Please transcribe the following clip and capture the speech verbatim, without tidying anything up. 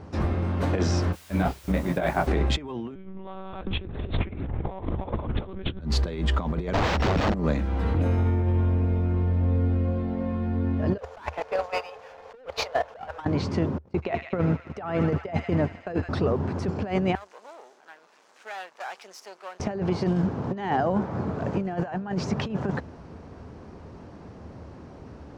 is enough to make me die happy. She will loom large in the history of, of television and stage comedy. Only. I look back, I feel really fortunate that I managed to, to get from dying the death in a folk club to playing the Albert Hall. And I'm proud that I can still go on television now, you know, that I managed to keep a